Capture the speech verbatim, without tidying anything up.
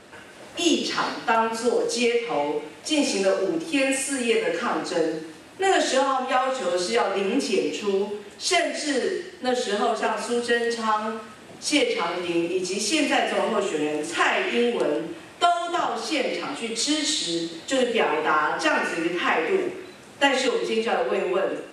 一场当作街头进行了五天四夜的抗争。那个时候要求是要零检出，甚至那时候像苏贞昌、谢长廷以及现在总统候选人蔡英文都到现场去支持，就是表达这样子一个态度。但是我们今天就要问一问。